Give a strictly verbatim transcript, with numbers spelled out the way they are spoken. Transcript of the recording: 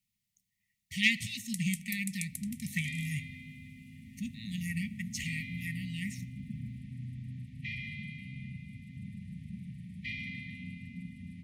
ถ่ายทอดสดเหตุการณ์จากผู้เกษตรเลยฟึบมาเลยนะเป็นฉากเลยนะไลฟ์